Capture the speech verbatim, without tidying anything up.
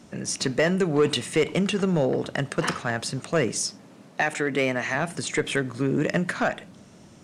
and it's to bend the wood to fit into the mold and put the clamps in place. After a day and a half, the strips are glued and cut.